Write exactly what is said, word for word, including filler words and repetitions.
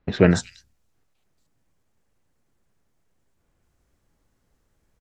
Me suena.